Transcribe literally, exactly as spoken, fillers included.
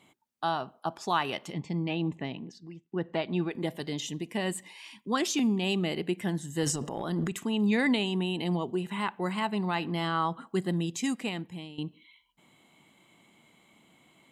uh, apply it and to name things with, with that new written definition, because once you name it, it becomes visible. And between your naming and what we've ha- we're having right now with the Me Too campaign,